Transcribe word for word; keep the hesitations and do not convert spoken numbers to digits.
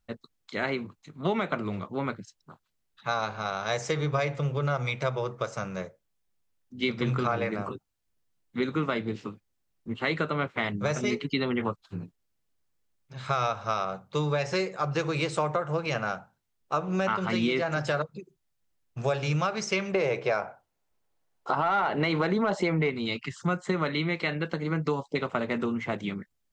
मैं तो क्या ही, वो मैं कर लूंगा, वो मैं कर सकता हूँ। हाँ हाँ, ऐसे भी भाई तुमको ना मीठा बहुत पसंद है, जी तो तुम बिल्कुल खा भाई लेना। बिल्कुल। बिल्कुल भाई बिल्कुल। मिठाई का तो मैं फैन हूँ, मतलब वैसे, मीठी चीजें मुझे बहुत पसंद है। हाँ हाँ, तो वैसे अब देखो ये सॉर्ट आउट हो गया ना। अब मैं हाँ हाँ तुमसे ये ये जानना तो। चाह रहा हूँ कि वलीमा भी सेम डे है क्या? हाँ नहीं, वलीमा सेम डे नहीं है, किस्मत से वलीमे के अंदर तकरीबन दो हफ्ते का फर्क है दोनों शादियों में।